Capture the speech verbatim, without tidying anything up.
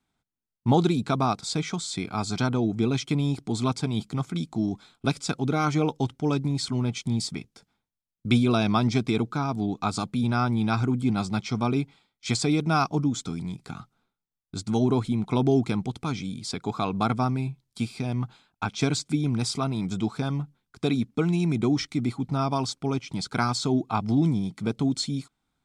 Modrý kabát se šosy a s řadou vyleštěných pozlacených knoflíků lehce odrážel odpolední sluneční svit. Bílé manžety rukávů a zapínání na hrudi naznačovaly, že se jedná o důstojníka. S dvourohým kloboukem pod paží se kochal barvami, tichem a čerstvým neslaným vzduchem, který plnými doušky vychutnával společně s krásou a vůní kvetoucích